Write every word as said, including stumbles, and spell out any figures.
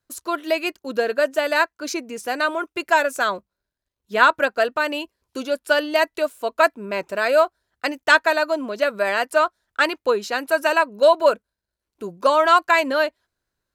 घुसघुसकूट लेगीत उदरगत जाल्या कशी दिसना म्हूण पिकार आसां हांव. ह्या प्रकल्पांनी तुज्यो चल्ल्यात त्यो फकत मेथरायो आनी ताका लागून म्हज्या वेळाचो आनी पयशांचो जाला गोबोर. तूं गंवडो काय न्हय